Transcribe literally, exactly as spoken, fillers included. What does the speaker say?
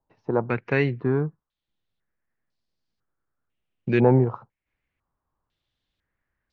C'est la bataille de, de Namur.